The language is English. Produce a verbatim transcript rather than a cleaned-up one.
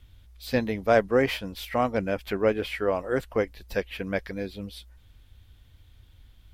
Sending vibrations strong enough to register on earthquake detection mechanisms.